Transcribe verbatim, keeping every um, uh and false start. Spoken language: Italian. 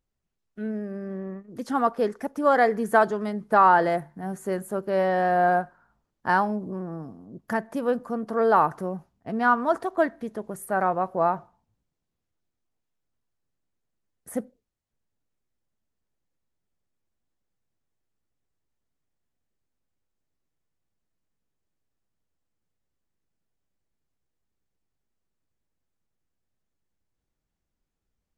Mm, diciamo che il cattivo era il disagio mentale, nel senso che è un, un cattivo incontrollato e mi ha molto colpito questa roba qua. Se-